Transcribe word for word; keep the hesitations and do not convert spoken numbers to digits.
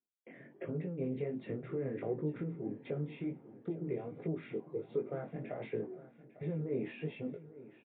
崇祯年间曾出任饶州知府、江西都梁副使和四川按察使，任内实行